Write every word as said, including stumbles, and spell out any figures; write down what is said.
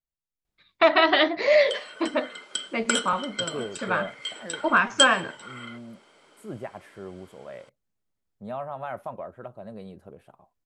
那就划不得，是吧？对对，但是不划算的。嗯，自家吃无所谓，你要上外面饭馆吃，他肯定给你特别少。